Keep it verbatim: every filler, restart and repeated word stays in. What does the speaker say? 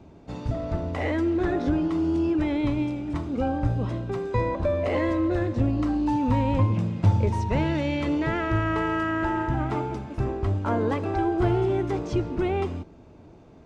Am I dreaming? Oh, am I dreaming? It's very nice. I like the way that you break